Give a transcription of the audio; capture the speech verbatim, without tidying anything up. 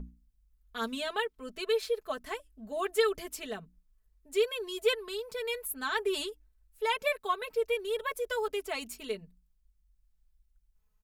আমি আমার প্রতিবেশীর কথায় গর্জে উঠেছিলাম, যিনি নিজের মেইন্টেনেন্স না দিয়েই ফ্ল্যাটের কমিটিতে নির্বাচিত হতে চাইছিলেন।